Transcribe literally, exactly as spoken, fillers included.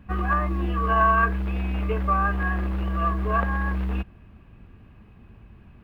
Anjing lagi depanan